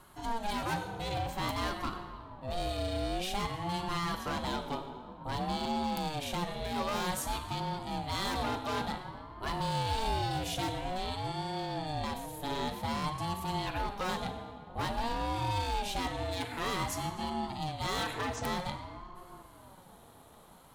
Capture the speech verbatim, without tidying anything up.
رب الفلق من شر ما خلق ومن شر غاسق إذا وقب ومن شر النفاثات في العقد ومن شر حاسد إذا حسد